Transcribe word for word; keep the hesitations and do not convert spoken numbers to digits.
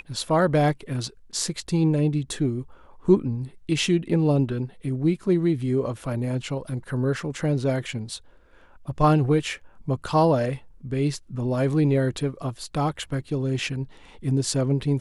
As far back as sixteen ninety-two, Houghton issued in London a weekly review of financial and commercial transactions, upon which Macaulay based the lively narrative of stock speculation in the seventeen